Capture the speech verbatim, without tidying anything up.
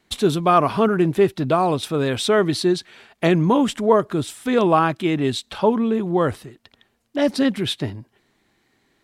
is about one hundred fifty dollars for their services, and most workers feel like it is totally worth it. That's interesting.